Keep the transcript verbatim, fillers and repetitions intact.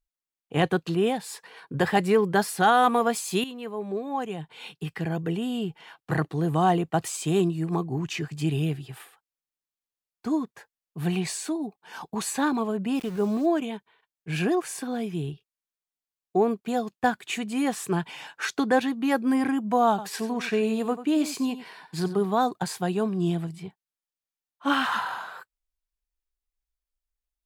Этот лес доходил до самого синего моря, и корабли проплывали под сенью могучих деревьев. Тут, в лесу, у самого берега моря, жил соловей. Он пел так чудесно, что даже бедный рыбак, слушая его песни, забывал о своем неводе. Ах!